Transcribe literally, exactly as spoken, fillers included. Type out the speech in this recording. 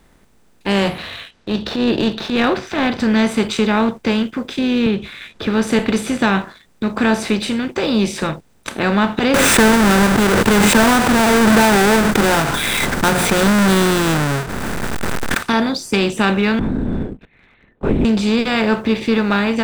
É, e que, e que é o certo, né? Você tirar o tempo que, que você precisar. No CrossFit não tem isso. É uma pressão, é uma pressão atrás da outra. Assim, e... ah, não sei, sabe? Eu, hoje em dia eu prefiro mais